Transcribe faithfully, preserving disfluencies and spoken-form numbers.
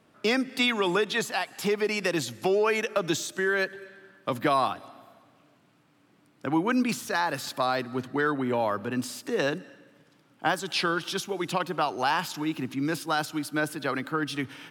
empty religious activity that is void of the Spirit of God. That we wouldn't be satisfied with where we are, but instead, as a church, just what we talked about last week, and if you missed last week's message, I would encourage you to